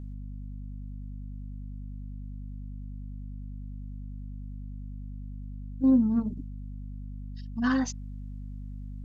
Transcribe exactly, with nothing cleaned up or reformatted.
うんうん。ああ、